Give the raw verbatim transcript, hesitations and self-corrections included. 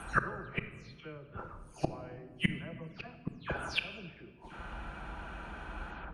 Why, you have a patent, haven't you?